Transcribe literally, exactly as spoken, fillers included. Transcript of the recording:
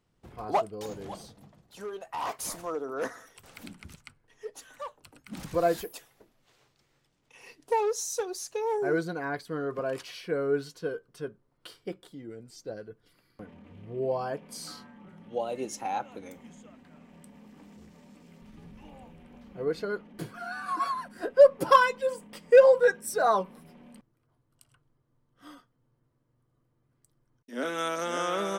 possibilities. What? What? You're an axe murderer. But I... That was so scary. I was an axe murderer, but I chose to, to kick you instead. What? What is happening? I wish I would... The pie just killed itself! Yeah.